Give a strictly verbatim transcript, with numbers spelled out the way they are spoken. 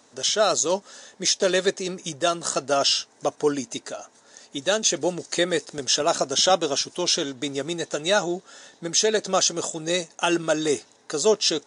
החדשה הזו משתלבת עם עידן חדש בפוליטיקה. עידן שבו מוקמת ממשלה חדשה בראשותו של בנימין נתניהו, ממשלת מה שמכונה על מלא, כזאת